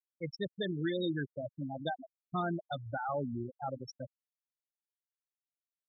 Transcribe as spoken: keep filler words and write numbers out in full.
it's just been really refreshing. I've gotten a ton of value out of this stuff.